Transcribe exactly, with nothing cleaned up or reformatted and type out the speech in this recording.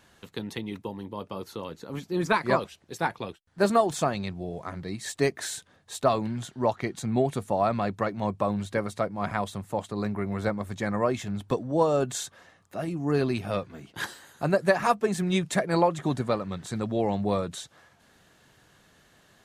of continued bombing by both sides. It was, it was that close. Yep. It's that close. There's an old saying in war, Andy. Sticks, stones, rockets and mortar fire may break my bones, devastate my house and foster lingering resentment for generations, but words, they really hurt me. And th- there have been some new technological developments in the war on words.